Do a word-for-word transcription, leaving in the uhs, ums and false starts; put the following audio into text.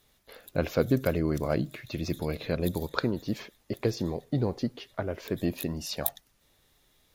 L'alphabet paléo-hébraïque utilisé pour écrire l'hébreu primitif est quasiment identique à l'alphabet phénicien.